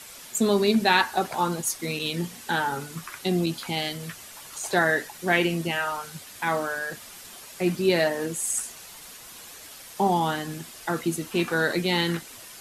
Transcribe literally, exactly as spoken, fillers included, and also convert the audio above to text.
So we'll leave that up on the screen, um, and we can start writing down our ideas on our piece of paper. Again,